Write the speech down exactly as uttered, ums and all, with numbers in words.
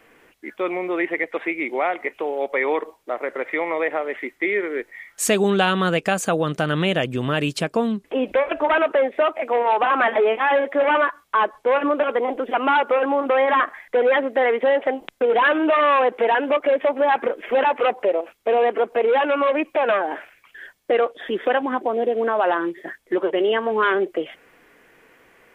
y todo el mundo dice que esto sigue igual, que esto o peor, la represión no deja de existir. Según la ama de casa guantanamera Yumari Chacón. Y todo el cubano pensó que con Obama, la llegada de Obama, a todo el mundo lo tenía entusiasmado, todo el mundo era tenía su televisión mirando, esperando que eso fuera, fuera próspero, pero de prosperidad no hemos visto nada. Pero si fuéramos a poner en una balanza lo que teníamos antes